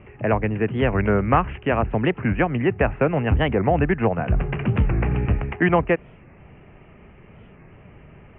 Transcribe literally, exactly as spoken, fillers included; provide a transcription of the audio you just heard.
Elle organisait hier une marche qui a rassemblé plusieurs milliers de personnes. On y revient également en début de journal. Une enquête